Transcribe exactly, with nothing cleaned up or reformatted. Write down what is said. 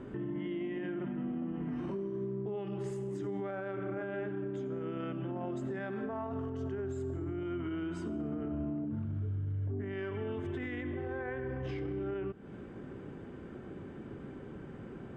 uns zu erretten aus der Macht des Bösen. Er ruft die Menschen